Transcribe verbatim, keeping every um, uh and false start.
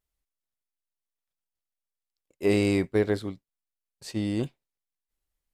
Eh, pues resulta, sí,